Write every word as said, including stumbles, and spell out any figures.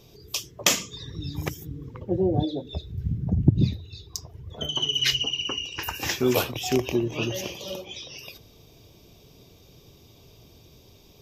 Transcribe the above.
شوف شوف شوف